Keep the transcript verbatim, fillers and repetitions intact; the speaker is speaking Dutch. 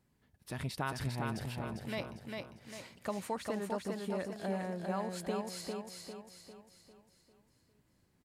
Het zijn geen staatsgeheimen. Nee, nee, nee. Ik kan me voorstellen, kan me voorstellen dat, dat je uh, wel steeds... steeds, steeds